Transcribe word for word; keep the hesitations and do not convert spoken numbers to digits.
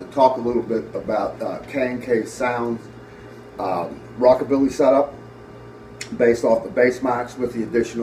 Talk a little bit about uh, K and K Sound's um, rockabilly setup based off the Bassmax with the additional